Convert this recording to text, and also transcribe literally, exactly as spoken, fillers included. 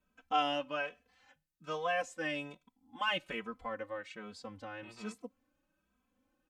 Uh, but the last thing, my favorite part of our show sometimes, mm-hmm. just the